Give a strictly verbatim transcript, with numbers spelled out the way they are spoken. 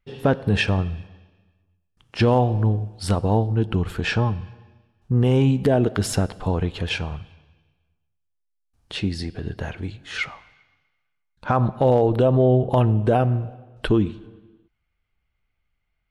بود نشان، جان و زبان درفشان، نی دلق صد پاره کشان. چیزی بده درویش را، هم آدم و آن دم تویی.